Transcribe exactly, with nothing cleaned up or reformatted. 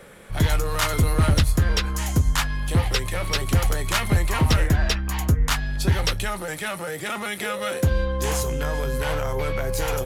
I got the rise and rise. Campaign, campaign, campaign, campaign, campaign. Check out my campaign, campaign, campaign, campaign. Did some numbers, then I went back to the